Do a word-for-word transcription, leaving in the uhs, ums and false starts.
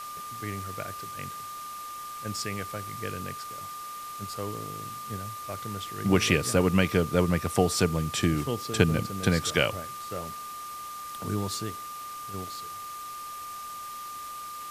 bringing her back to Bainton and seeing if I could get an I C S C O. And so, uh, you know, talk to Mister Reed. Which, yes, yeah. that would make a that would make a full sibling to full sibling to, to, to N I C S C O. Right. So we will see. We will see.